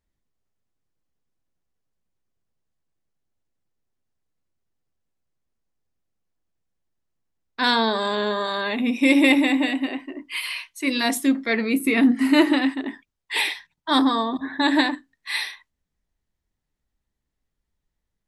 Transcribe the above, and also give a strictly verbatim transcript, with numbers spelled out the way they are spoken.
Ay, sin la supervisión. Ajá.